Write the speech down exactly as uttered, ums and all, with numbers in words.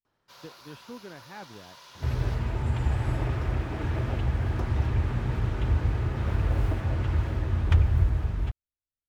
they're, they're still going to have that.